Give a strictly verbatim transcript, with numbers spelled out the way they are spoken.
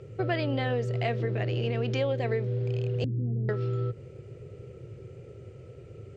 Everybody knows everybody. You know, we deal with every